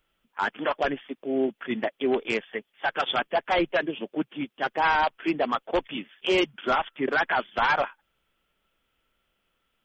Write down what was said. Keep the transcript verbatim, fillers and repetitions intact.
hatingakwanisi kuprinda iwo ese. Saka zvatakaita ndezvokuti takaprinda macopies edraft rakazara